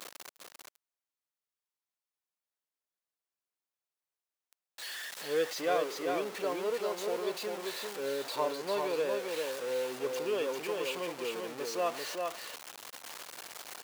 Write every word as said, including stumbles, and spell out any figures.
Evet ya, evet, oyun ya, planları da forvetin e, tarzına göre, göre e, yapılıyor ya, o çok hoşuma gidiyor. Mesela, mesela